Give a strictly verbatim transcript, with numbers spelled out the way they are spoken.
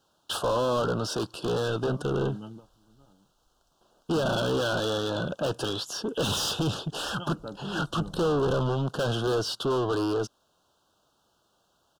fora, não sei o que, dentro da... Não dá para nada. Yeah, yeah, yeah, yeah. É triste. Não, porque, porque eu lembro-me que às vezes tu abrias